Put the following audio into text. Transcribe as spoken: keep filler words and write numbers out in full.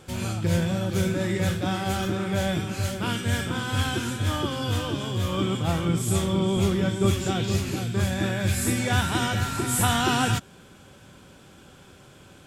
قبل قلب من منور بر سوی دو چشم سیاهت